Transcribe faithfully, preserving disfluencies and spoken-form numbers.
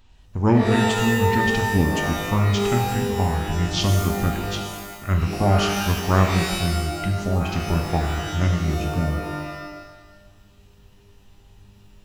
The road leads through majestic woods with ferns ten feet high beneath some of the thickets, and across the gravelly plain deforested by fire many years ago.